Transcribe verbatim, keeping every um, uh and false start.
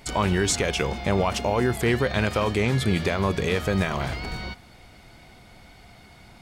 on your schedule and watch all your favorite N F L games when you download the A F N Now app.